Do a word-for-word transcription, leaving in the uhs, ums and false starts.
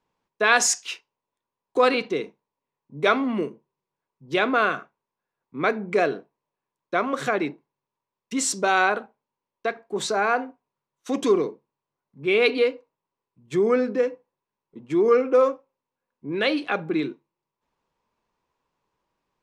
taski, korite, gammu, jamaa, maggal, tamxarit, tisbaar, takkusaan, futuro, geeƴe, julde, julɗo, nayi abril.